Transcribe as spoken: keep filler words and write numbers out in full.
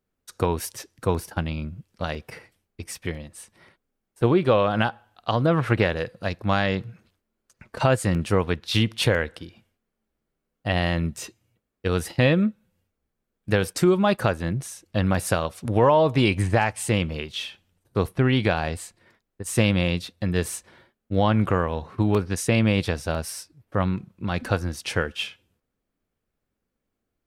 ghost ghost hunting like experience. So we go, and I, I'll never forget it. Like my cousin drove a Jeep Cherokee, and it was him. There was two of my cousins and myself. We're all the exact same age. So three guys, the same age, and this one girl who was the same age as us from my cousin's church.